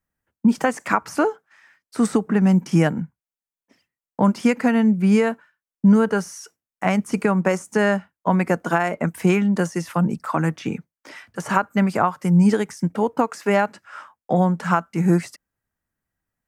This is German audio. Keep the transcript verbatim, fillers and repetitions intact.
nicht als Kapsel, zu supplementieren. Und hier können wir nur das einzige und beste Omega drei empfehlen, das ist von Ecology. Das hat nämlich auch den niedrigsten Totox-Wert und hat die höchste